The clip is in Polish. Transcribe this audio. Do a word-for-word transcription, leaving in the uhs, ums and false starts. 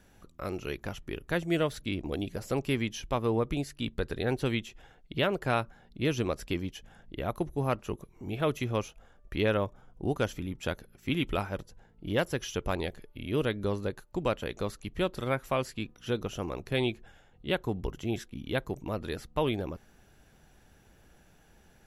Andrzej Kaszpir-Kaźmirowski, Monika Stankiewicz, Paweł Łapiński, Petr Jańcowicz, Janka, Jerzy Mackiewicz, Jakub Kucharczuk, Michał Cichosz, Piero, Łukasz Filipczak, Filip Lachert, Jacek Szczepaniak, Jurek Gozdek, Kuba Czajkowski, Piotr Rachwalski, Grzegorz Szaman-Kenik, Jakub Burdziński, Jakub Madrias, Paulina Mat